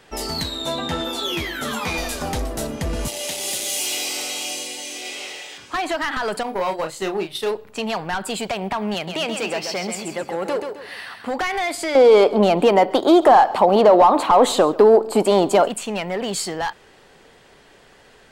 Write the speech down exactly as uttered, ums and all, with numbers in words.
欢迎收看《Hello 中国》，我是吴宇舒。今天我们要继续带您到缅甸这个神奇的国度。蒲甘呢是缅甸的第一个统一的王朝首都，距今已经有一千年的历史了。